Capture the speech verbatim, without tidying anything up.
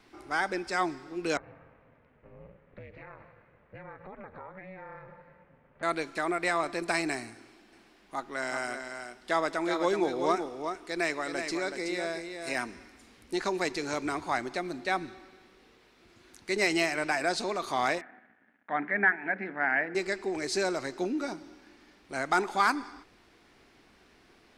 vá bên trong cũng được. Tùy theo. Nhưng mà cốt là có cái cho được cháu nó đeo ở trên tay này, hoặc là, hoặc là cho vào trong cái gối ngủ á. Cái, cái này gọi cái là này chữa gọi là cái, cái hẻm. Nhưng không phải trường hợp nào khỏi một trăm phần trăm. Cái nhẹ nhẹ là đại đa số là khỏi. Còn cái nặng thì phải như cái cụ ngày xưa là phải cúng cơ, là bán khoán.